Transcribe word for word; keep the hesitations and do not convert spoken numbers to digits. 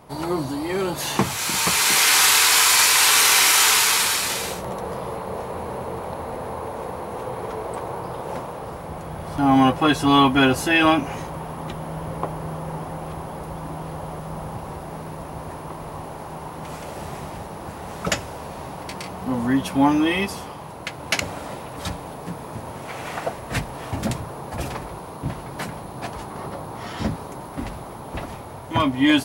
Move the units. Now I'm going to place a little bit of sealant. Over each one of these. I'm going to use